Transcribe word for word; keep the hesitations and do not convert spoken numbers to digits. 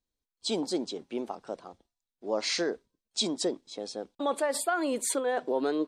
靳正简兵法课堂，我是靳正先生。那么在上一次呢，我们